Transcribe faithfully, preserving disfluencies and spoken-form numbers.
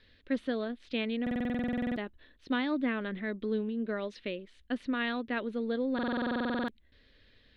Priscilla, standing on the step, smiled down on her blooming girl's face, a smile that was a little